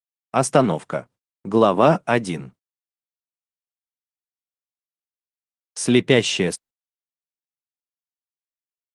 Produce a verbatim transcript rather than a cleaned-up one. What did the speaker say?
Остановка. Глава один. Слепящая.